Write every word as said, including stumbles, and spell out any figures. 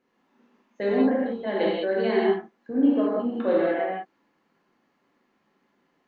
Según registra la historia, su único fin fue lograr